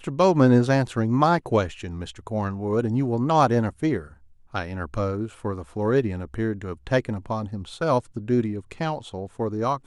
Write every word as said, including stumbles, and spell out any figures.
"Mister Bowman is answering my question, Mister Cornwood, and you will not interfere," I interposed, for the Floridian appeared to have taken upon himself the duty of counsel for the Oxford